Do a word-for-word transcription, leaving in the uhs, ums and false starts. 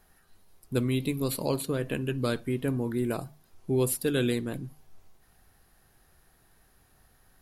The meeting was also attended by Peter Mogila, who was still a layman.